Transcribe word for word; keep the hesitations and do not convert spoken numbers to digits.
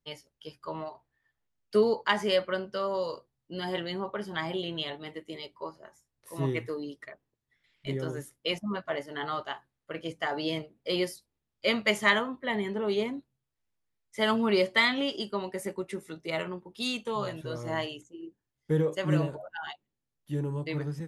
eso, que es como tú, así de pronto no es el mismo personaje linealmente, tiene cosas como sí. que te ubican. Entonces, Dios. Eso me parece una nota, porque está bien. Ellos empezaron planeándolo bien, se nos murió Stanley y como que se cuchuflutearon un poquito, no, entonces claro. ahí sí Pero, se mira, preguntó. Yo no me acuerdo si,